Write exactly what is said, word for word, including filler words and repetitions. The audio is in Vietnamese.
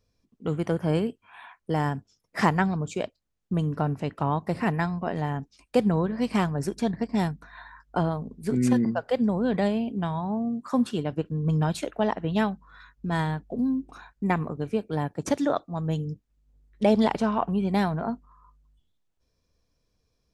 Đối với tớ thấy là khả năng là một chuyện, mình còn phải có cái khả năng gọi là kết nối với khách hàng và giữ chân khách hàng. Ờ, giữ chân và Ừm, kết nối ở đây nó không chỉ là việc mình nói chuyện qua lại với nhau, mà cũng nằm ở cái việc là cái chất lượng mà mình đem lại cho họ như thế nào nữa.